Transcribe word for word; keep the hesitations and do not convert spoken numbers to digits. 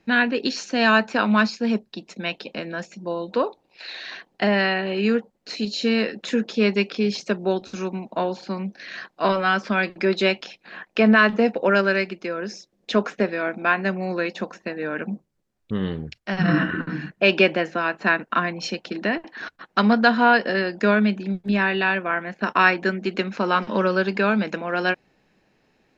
Nerede iş seyahati amaçlı hep gitmek, eee, nasip oldu. Eee, yurt içi Türkiye'deki, işte, Bodrum olsun, ondan sonra Göcek, genelde hep oralara gidiyoruz. Çok seviyorum. Ben de Muğla'yı çok seviyorum. Hımm. Eee, Ege'de zaten aynı şekilde. Ama daha, eee, görmediğim yerler var. Mesela Aydın, Didim falan oraları görmedim. Oralara